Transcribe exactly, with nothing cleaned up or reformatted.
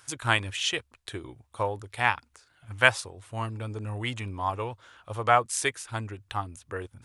It's a kind of ship, too, called the Cat, a vessel formed on the Norwegian model of about six hundred tons burden.